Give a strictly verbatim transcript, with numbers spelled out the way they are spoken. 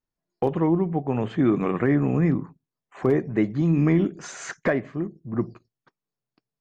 Otro grupo conocido en el Reino Unido fue The Jim Mill Skiffle Group.